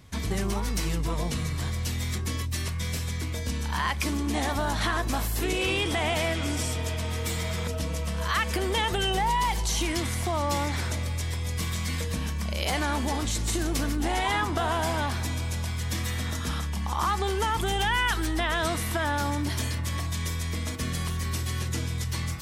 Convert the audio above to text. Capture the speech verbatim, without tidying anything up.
They're on your own. I can never hide my feelings. I can never let you fall. And I want you to remember all the love that I've now found.